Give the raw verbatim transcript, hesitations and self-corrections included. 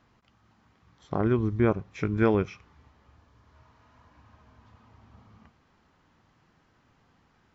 салют сбер че делаешь